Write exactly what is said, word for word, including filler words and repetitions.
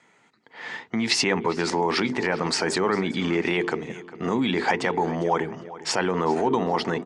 Не всем повезло жить рядом с озерами или реками, ну или хотя бы морем. Соленую воду можно